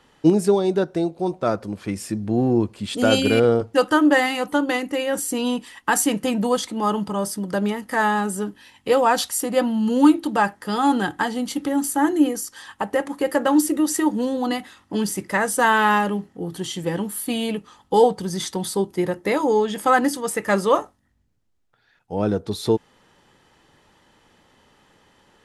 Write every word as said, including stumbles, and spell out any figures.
Eu ainda tenho contato no Facebook, E Instagram. eu também, eu também tenho assim, assim, tem duas que moram próximo da minha casa. Eu acho que seria muito bacana a gente pensar nisso, até porque cada um seguiu o seu rumo, né? Uns se casaram, outros tiveram filho, outros estão solteiros até hoje. Falar nisso, você casou? Olha, tô